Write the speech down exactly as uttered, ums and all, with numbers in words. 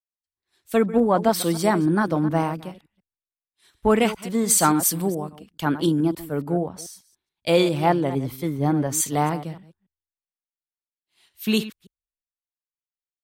För båda så jämna de väger. På rättvisans våg kan inget förgås, ej heller i fiendes läger. Flick